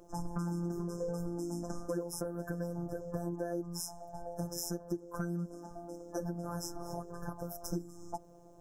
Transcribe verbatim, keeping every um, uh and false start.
We also recommend the band-aids, antiseptic cream, and a nice hot cup of tea.